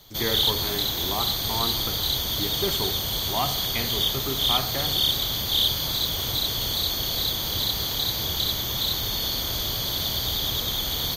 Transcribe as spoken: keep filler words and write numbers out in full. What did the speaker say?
Garrett Corpenning, Locked On Clippers, the official Los Angeles Clippers podcast.